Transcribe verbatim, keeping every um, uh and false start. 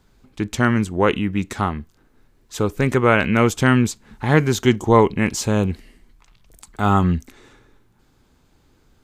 determines what you become. So think about it in those terms. I heard this good quote, and it said, um,